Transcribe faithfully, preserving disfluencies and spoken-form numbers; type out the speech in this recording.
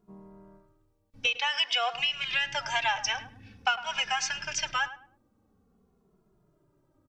बेटा अगर जॉब नहीं मिल रहा है तो घर आ जा, पापा विकास अंकल से बात